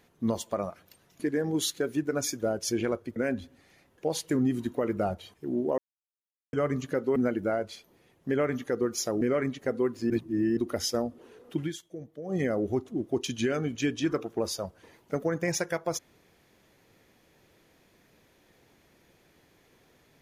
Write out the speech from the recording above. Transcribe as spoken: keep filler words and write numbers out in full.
no nosso Paraná. Queremos que a vida na cidade, seja ela pequena ou grande, possa ter um nível de qualidade. O melhor indicador de criminalidade, melhor indicador de saúde, melhor indicador de educação, tudo isso compõe o, o cotidiano e o dia a dia da população. Então, quando a gente tem essa capacidade